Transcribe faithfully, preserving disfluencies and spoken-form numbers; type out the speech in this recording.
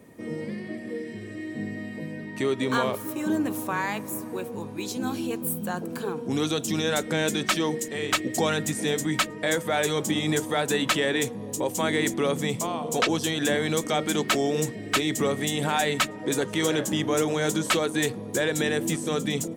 I'm feeling the vibes with original hits dot com. Who knows on tuning I can't do show? Who quarantine sempre? Every Friday you be in the Friday you get it. But fun get you bluffing. On ocean you let me no copy the cone. Then you bluffing high. There's a kid on the people that want to do something. Let a man feel something.